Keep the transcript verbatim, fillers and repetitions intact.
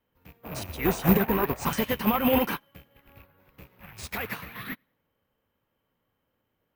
地球侵略などさせてたまるものか。近いか。